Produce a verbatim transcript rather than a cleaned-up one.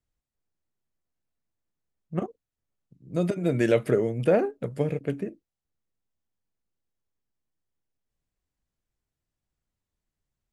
¿No? No te entendí la pregunta. ¿Lo puedes repetir?